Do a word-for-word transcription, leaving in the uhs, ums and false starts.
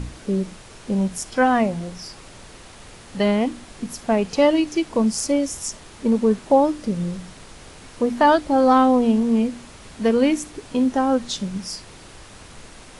faith in its trials. Then, its vitality consists in withholding it, without allowing it the least indulgence.